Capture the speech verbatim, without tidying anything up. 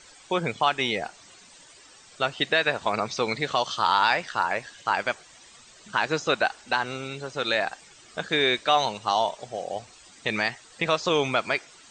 พูดถึงข้อดีอ่ะเราคิดได้แต่ของซัมซุงที่เขาขายขายขายแบบขายสุดๆอ่ะดันสุดๆเลยอ่ะก็คือกล้องของเขาโอ้โหเห็นไหมที่เขาซูมแบบไม่